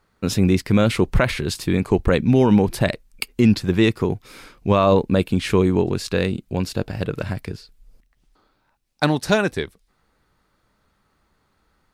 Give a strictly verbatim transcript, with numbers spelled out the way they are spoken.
balancing these commercial pressures to incorporate more and more tech into the vehicle while making sure you always stay one step ahead of the hackers. An alternative